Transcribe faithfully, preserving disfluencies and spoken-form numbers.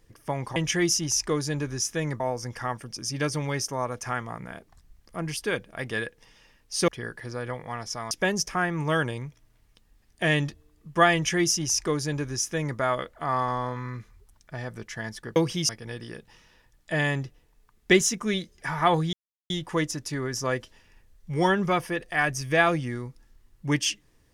phone call. And Tracy goes into this thing of calls and conferences. He doesn't waste a lot of time on that. Understood. I get it. So here, because I don't want to sound. Spends time learning, and Brian Tracy goes into this thing about. Um, I have the transcript. Oh, he's like an idiot, and basically how he equates it to is like Warren Buffett adds value, which